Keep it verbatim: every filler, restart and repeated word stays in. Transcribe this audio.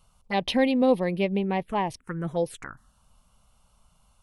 Now turn him over and give me my flask from the holster.